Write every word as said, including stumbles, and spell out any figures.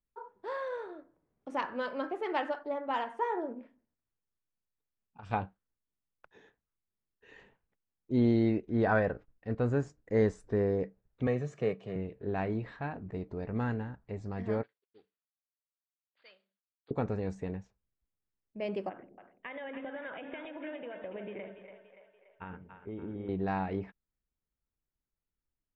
O sea, no, no es que se embarazó, la embarazaron. Ajá. Y, y a ver, entonces, este, me dices que, que la hija de tu hermana es Ajá. mayor. Sí. ¿Tú cuántos años tienes? Veinticuatro. Ah, no, veinticuatro no. Este año cumple veinticuatro, veintitrés. Ah, y, y la hija.